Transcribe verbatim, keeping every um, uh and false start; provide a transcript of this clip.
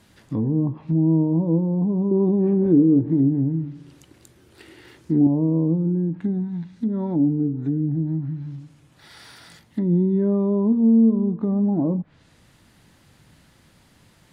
الرحمن الرحيم مالك يوم الدين إياك نعبد